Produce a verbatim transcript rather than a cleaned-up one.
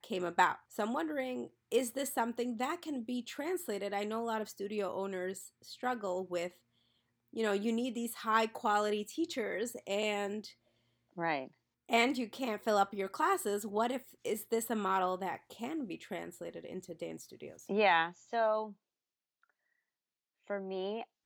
came about. So I'm wondering, is this something that can be translated? I know a lot of studio owners struggle with, you know, you need these high quality teachers and right. And you can't fill up your classes. What if, is this a model that can be translated into dance studios? Yeah. So for me,